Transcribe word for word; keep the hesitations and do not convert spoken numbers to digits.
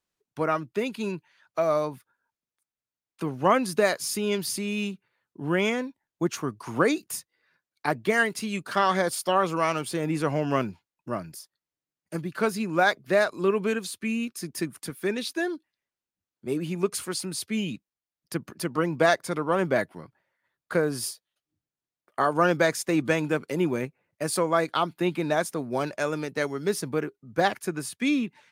but I'm thinking of the runs that C M C ran, which were great. I guarantee you Kyle had stars around him saying these are home run runs. And because he lacked that little bit of speed to, to, to finish them, maybe he looks for some speed to, to bring back to the running back room, because our running backs stay banged up anyway. And so, like, I'm thinking that's the one element that we're missing. But back to the speed,